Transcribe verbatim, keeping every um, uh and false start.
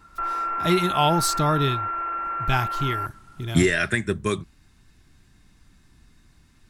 It all started back here, you know? Yeah, I think the book